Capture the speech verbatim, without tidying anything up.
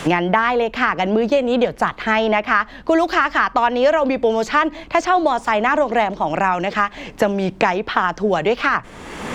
งั้นได้เลยค่ะกันมื้อเย็นนี้เดี๋ยวจัดให้นะคะคุณลูกค้าค่ะตอนนี้เรามีโปรโมชั่นถ้าเช่ามอไซค์หน้าโรงแรมของเรานะคะจะมีไกด์พาทัวร์ด้วยค่ะ